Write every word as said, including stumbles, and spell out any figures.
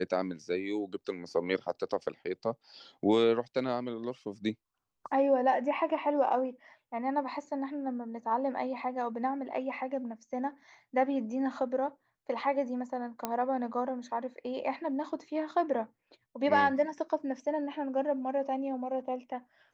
بقيت اعمل زيه، وجبت المسامير حطيتها في الحيطه، ورحت انا اعمل الارفف دي. ايوه، لا دي حاجة حلوة قوي. يعني انا بحس ان احنا لما بنتعلم اي حاجة او بنعمل اي حاجة بنفسنا، ده بيدينا خبرة في الحاجة دي. مثلا كهرباء، نجارة، مش عارف ايه، احنا بناخد فيها خبرة، وبيبقى امم عندنا ثقة في نفسنا ان احنا نجرب مرة تانية ومرة تالتة.